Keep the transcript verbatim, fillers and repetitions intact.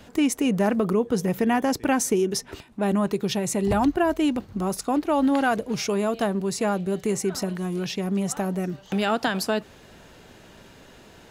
Attīstīt darba grupas definētās prasības. Vai notikušais ir ļaunprātība? Valsts kontrole norāda, uz šo jautājumu būs jāatbild tiesību sargājošajām iestādēm. Jautājums, vai